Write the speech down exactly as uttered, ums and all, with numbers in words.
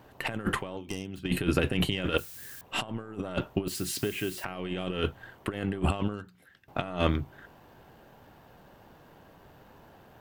ten or twelve games because I think he had a Hummer that was suspicious how he got a brand new Hummer. Um,